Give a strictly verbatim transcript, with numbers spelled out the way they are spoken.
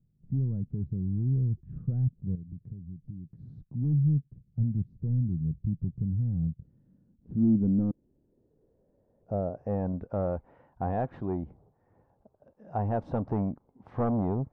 feel like there's a real trap there because of the exquisite understanding that people can have through the non. Uh, and uh, I actually, I have something from you